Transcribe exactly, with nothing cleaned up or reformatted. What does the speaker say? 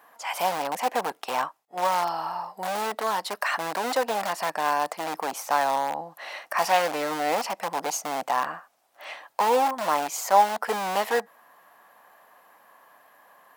자세한 내용 살펴볼게요. 우와, 오늘도 아주 감동적인 가사가 들리고 있어요. 가사의 내용을 살펴보겠습니다. Oh, my song could never